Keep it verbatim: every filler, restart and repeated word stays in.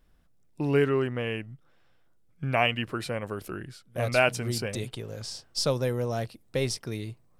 literally made ninety percent of her threes. And that's, that's insane. Ridiculous. So they were like, basically,